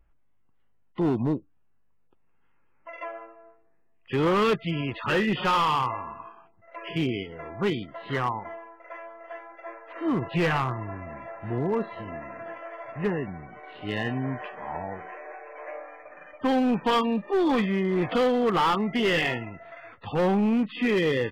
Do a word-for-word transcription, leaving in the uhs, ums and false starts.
杜牧：折戟沉沙铁未销，自将磨洗认前朝。东风不与周郎便，铜雀